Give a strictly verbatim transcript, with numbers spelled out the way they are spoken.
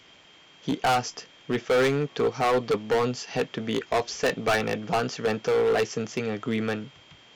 he asked, referring to how the bonds had to be offset by an advance rental licensing agreement.